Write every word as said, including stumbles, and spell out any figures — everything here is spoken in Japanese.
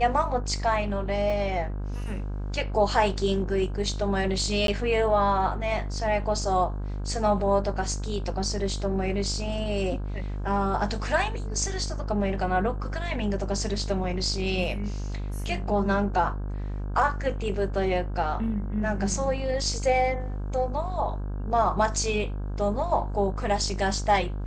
山も近いので、うん、結構ハイキング行く人もいるし、冬はね、それこそスノボーとかスキーとかする人もいるし、はい。あー、あとクライミングする人とかもいるかな、ロッククライミングとかする人もいるし、えー、す結構ごい。なんかアクティブというか、うんうんなんかそういう自然との、まあ街とのこう暮らしがしたい